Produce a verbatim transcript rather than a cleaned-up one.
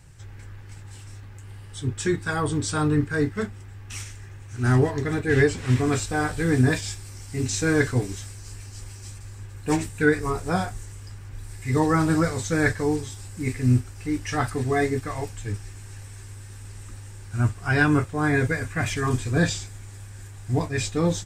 some two thousand sanding paper. And now what I'm going to do is I'm going to start doing this in circles. Don't do it like that. If you go around in little circles, you can keep track of where you've got up to. And I am applying a bit of pressure onto this. And what this does,